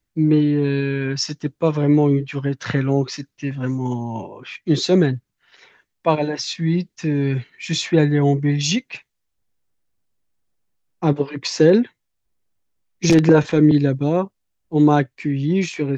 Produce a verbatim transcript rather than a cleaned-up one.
mais euh, c'était pas vraiment une durée très longue, c'était vraiment une semaine. Par la suite, euh, je suis allé en Belgique, à Bruxelles. J'ai de la famille là-bas. On m'a accueilli, je suis